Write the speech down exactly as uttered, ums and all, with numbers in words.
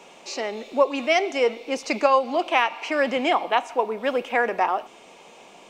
What we then did is to go look at pyridinil. That's what we really cared about.